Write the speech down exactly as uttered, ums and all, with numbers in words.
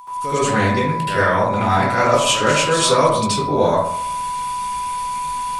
Coach Rankin, Carol, and I got up, stretched ourselves, and took a walk.